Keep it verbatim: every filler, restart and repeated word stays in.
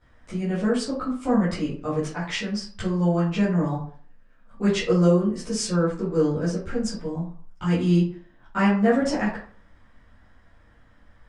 the universal conformity of its actions to law in general, which alone is to serve the will as a principle, that is, I am never to act